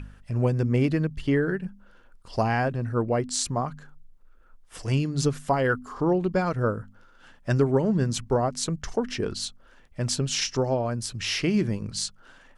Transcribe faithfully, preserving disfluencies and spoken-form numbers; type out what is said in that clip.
And when the maiden appeared, clad in her white smock, flames of fire curled about her, and the Romans brought some torches and some straw and some shavings,